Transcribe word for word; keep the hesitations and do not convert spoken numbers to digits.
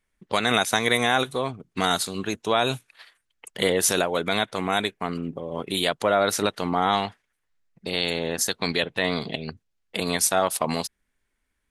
Ponen la sangre en algo, más un ritual, eh, se la vuelven a tomar y cuando, y ya por habérsela tomado, eh, se convierte en, en, en esa famosa.